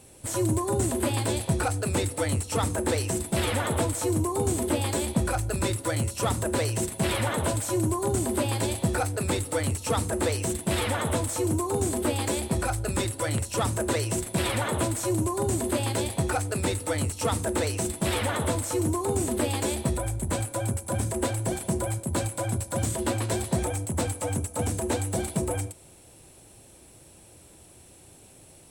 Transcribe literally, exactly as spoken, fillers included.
You move, damn it. Cut the mid-range, drop the bass. Why don't you move, damn it? Cut the mid-range, drop the bass. Why don't you move, damn it? Cut the mid-range, drop the bass. Why don't you move, damn it? Cut the mid-range, drop the bass. Why don't you move, damn it? Cut the mid-range, drop the bass. Why don't you move, damn it?